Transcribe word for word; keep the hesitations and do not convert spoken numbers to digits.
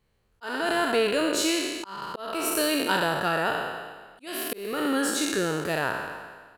انورا بیگم چھِ اکھ پاکِستٲنۍ اداکارہ یۄس فلمن منٛز چھِ کٲم کران